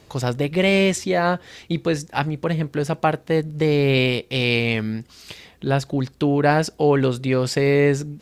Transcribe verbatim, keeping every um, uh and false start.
cosas de Grecia, y pues a mí, por ejemplo, esa parte de eh, las culturas o los dioses